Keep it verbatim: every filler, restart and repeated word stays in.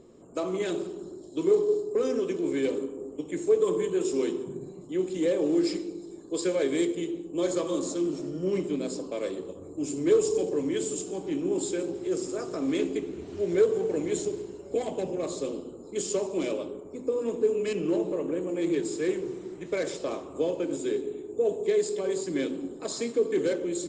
da minha, do meu plano de governo, do que foi dois mil e dezoito e o que é hoje, você vai ver que nós avançamos muito nessa Paraíba. Os meus compromissos continuam sendo exatamente o meu compromisso com a população e só com ela. Então eu não tenho o menor problema nem receio de prestar, volto a dizer, qualquer esclarecimento, assim que eu tiver conhecimento.